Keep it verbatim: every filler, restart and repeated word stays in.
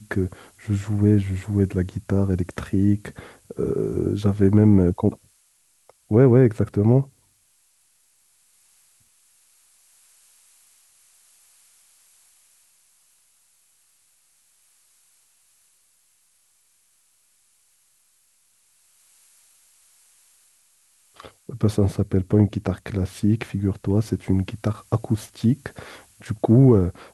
que je jouais, je jouais de la guitare électrique. Euh, j'avais même... euh, com- Ouais, ouais, exactement. Ben, ça ne s'appelle pas une guitare classique, figure-toi, c'est une guitare acoustique. Du coup, euh,